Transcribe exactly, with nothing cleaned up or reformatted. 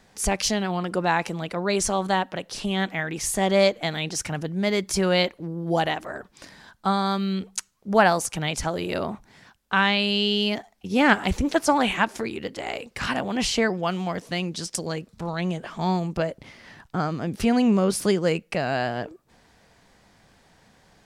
section. I want to go back and like erase all of that, but I can't. I already said it and I just kind of admitted to it. Whatever. Um, what else can I tell you? I, yeah, I think that's all I have for you today. God, I want to share one more thing just to like bring it home, but um, I'm feeling mostly like, uh,